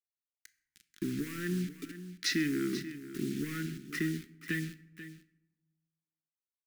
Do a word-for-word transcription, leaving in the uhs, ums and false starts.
One, two, one, two, three.